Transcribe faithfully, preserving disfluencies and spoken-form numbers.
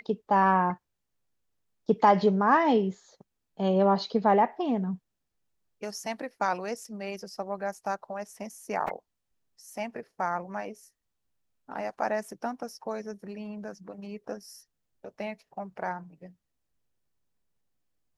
que tá, que tá demais, é, eu acho que vale a pena. Eu sempre falo, esse mês eu só vou gastar com o essencial. Sempre falo, mas aí aparecem tantas coisas lindas, bonitas, eu tenho que comprar, amiga.